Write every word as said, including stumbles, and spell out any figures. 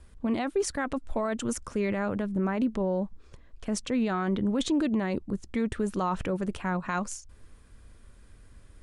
When every scrap of porridge was cleared out of the mighty bowl, Kester yawned and, wishing good night, withdrew to his loft over the cow-house.